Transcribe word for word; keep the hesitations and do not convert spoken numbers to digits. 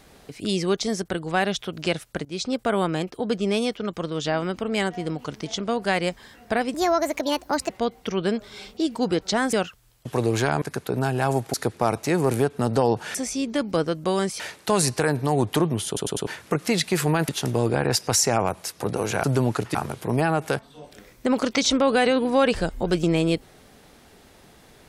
и излъчен за преговарящ от ГЕРБ в предишния парламент, обединението на Продължаваме промяната и Демократична България прави диалога за кабинет още по-труден и губят шанс. Продължаваме като една лявопска партия, вървят надолу. Са си да бъдат баланси. Този тренд много трудно се осъществява. Практически в момента на България спасяват, продължават. Демократична промяната. Демократична България отговориха. Обединението